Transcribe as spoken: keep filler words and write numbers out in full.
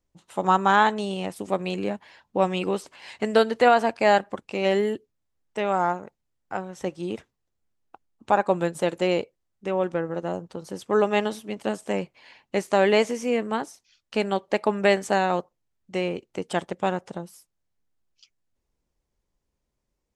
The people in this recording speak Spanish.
fa- mamá ni a su familia o amigos, ¿en dónde te vas a quedar? Porque él te va a seguir para convencer de, de volver, ¿verdad? Entonces, por lo menos mientras te estableces y demás, que no te convenza o de, de echarte para atrás.